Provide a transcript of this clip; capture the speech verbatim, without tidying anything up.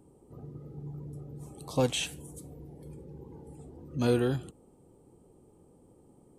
clutch, motor,